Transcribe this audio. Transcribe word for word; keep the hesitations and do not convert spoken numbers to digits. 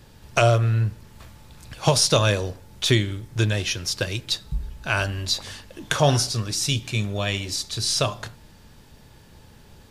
um, hostile to the nation state and constantly seeking ways to suck